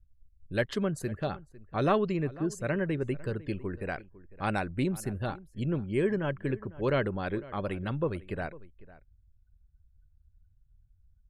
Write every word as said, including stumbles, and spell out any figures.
லட்சுமண் சின்ஹா அலாவுதீனுக்கு சரணடைவதை கருத்தில் கொள்கிறார், ஆனால் பீம் சின்ஹா இன்னும் ஏழு நாட்களுக்கு போராடுமாறு அவரை நம்ப வைக்கிறார்.